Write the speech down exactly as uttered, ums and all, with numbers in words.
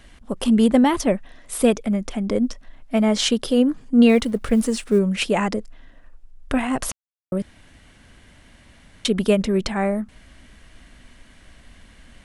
"What can be the matter?" said an attendant, and as she came near to the prince's room, she added, "Perhaps..." She began to retire.